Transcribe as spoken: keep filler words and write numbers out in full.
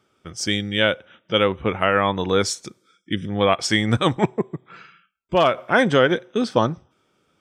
haven't seen yet that I would put higher on the list, even without seeing them. But I enjoyed it. It was fun.